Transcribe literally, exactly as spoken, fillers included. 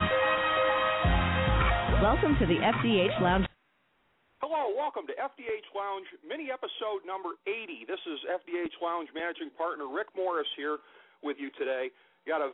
Welcome to the F D H Lounge. Hello, welcome to F D H Lounge, mini episode number eighty. This is F D H Lounge managing partner Rick Morris here with you today. Got a